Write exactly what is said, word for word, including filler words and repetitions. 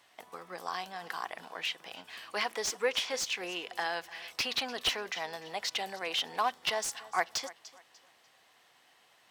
We're relying on God and worshiping. We have this rich history of teaching the children and the next generation, not just artistic